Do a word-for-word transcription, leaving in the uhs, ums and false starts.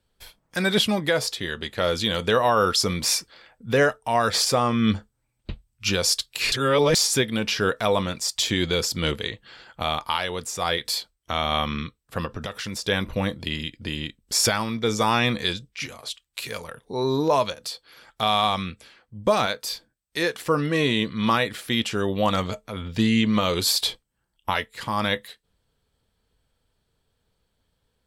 an additional guest here because, you know, there are some, there are some just really signature elements to this movie. Uh, I would cite, um, from a production standpoint, the, the sound design is just killer. Love it. Um, but it, for me, might feature one of the most iconic